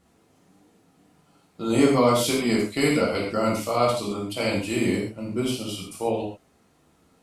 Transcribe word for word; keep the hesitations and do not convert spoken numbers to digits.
The nearby city of Quito had grown faster than Tangier, and business had fallen.